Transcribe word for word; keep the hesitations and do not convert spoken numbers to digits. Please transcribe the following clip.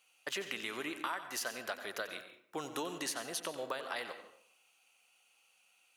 ताची डिलिव्हरी आठ दिसांनी दाखयताली, पूण दोन दिसांनीच तो मोबायल आयलो.